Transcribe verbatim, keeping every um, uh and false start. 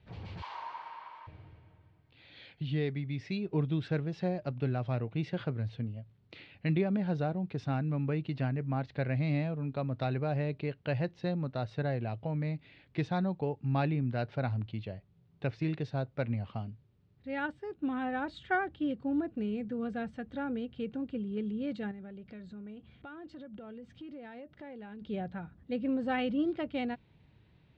ये BBC Urdu service है। अब्दुल्ला फारूकी से खबरें सुनिए। इंडिया में हज़ारों किसान मुंबई की जानिब मार्च कर रहे हैं और उनका मुतालबा है कि क़हत से मुतासरा इलाकों में किसानों को माली इमदाद फराहम की जाए। तफसील के साथ परनिया खान। रियासत महाराष्ट्र की हुकूमत ने दो हज़ार सत्रह में खेतों के लिए लिए जाने वाले कर्जों में पाँच अरब डॉलर्स की रियायत का ऐलान किया था, लेकिन मुज़ाहिरीन का कहना